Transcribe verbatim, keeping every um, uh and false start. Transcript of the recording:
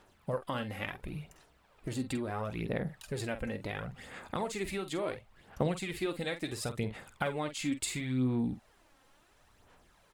or unhappy. There's a duality there. There's an up and a down. I want you to feel joy. I want you to feel connected to something. I want you to